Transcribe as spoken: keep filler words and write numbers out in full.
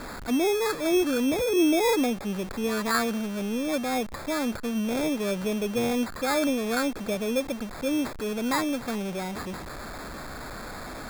I do not want to know messages appeared out of a nearby trunk of mangroves and began striding around together with the pursuit through the magnifying glasses.